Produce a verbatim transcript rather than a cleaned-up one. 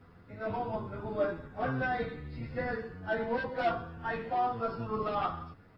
in the home of the woman. One night she says, I woke up, I found Rasulullah.